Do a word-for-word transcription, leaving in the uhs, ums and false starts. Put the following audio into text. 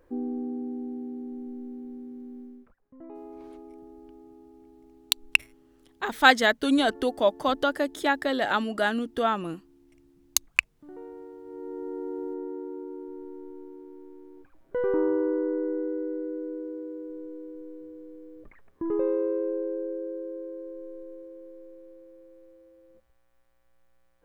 Afadzato nye to kɔkɔtɔ kekeake le amuganutoa me.